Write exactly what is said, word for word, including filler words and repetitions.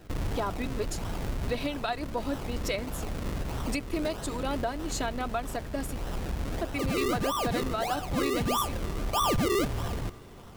Cabin ਵਿੱਚ ਰਹਿਣ ਬਾਰੇ ਬਹੁਤ ਬੇਚੈਨ ਸੀ, ਜਿੱਥੇ ਮੈਂ ਚੋਰਾਂ ਦਾ ਨਿਸ਼ਾਨਾ ਬਣ ਸਕਦਾ ਸੀ ਅਤੇ ਮੇਰੀ ਮਦਦ ਕਰਨ ਵਾਲਾ ਕੋਈ ਨਹੀਂ ਸੀ।